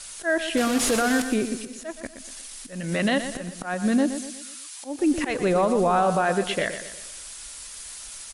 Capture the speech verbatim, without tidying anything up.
First, she only stood on her feet for two seconds, then a minute, then five minutes, holding tightly all the while by the chair.